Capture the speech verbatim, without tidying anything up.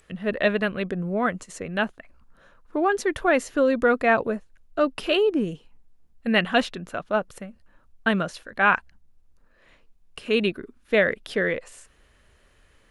and had evidently been warned to say nothing, for once or twice Philly broke out with, "Oh, Katie," and then hushed himself up, saying, "I most forgot." Katie grew very curious.